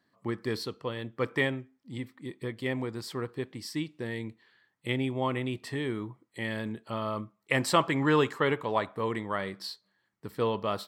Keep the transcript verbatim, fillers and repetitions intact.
with discipline. But then you've, again, with this sort of fifty seat thing, any one, any two, and, um, and something really critical like voting rights, the filibuster